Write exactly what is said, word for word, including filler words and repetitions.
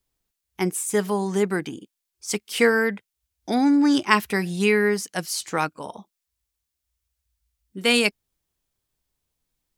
and civil liberty secured only after years of struggle. They